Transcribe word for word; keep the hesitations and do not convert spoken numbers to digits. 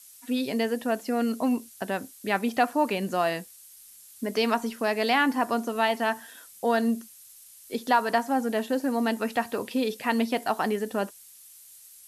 wie ich in der Situation um, oder ja, wie ich da vorgehen soll. Mit dem, was ich vorher gelernt habe und so weiter. Und ich glaube, das war so der Schlüsselmoment, wo ich dachte, okay, ich kann mich jetzt auch an die Situation